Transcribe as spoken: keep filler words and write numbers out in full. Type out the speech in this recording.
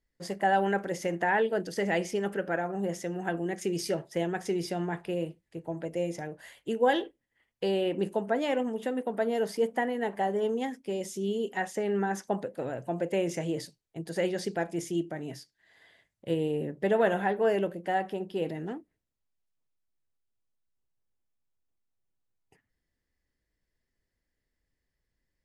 Entonces cada una presenta algo, entonces ahí sí nos preparamos y hacemos alguna exhibición, se llama exhibición más que, que competencia. Algo. Igual eh, mis compañeros, muchos de mis compañeros sí están en academias que sí hacen más comp competencias y eso, entonces ellos sí participan y eso. Eh, pero bueno, es algo de lo que cada quien quiere, ¿no?